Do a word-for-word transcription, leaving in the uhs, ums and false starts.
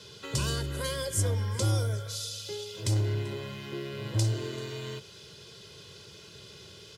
I cried so much.